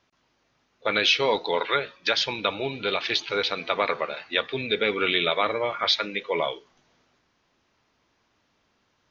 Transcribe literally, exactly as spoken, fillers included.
Quan això ocorre, ja som damunt de la festa de Santa Bàrbara i a punt de veure-li la barba a Sant Nicolau.